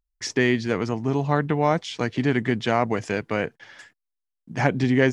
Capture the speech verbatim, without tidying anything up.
stage that was a little hard to watch. Like he did a good job with it, but how, did you guys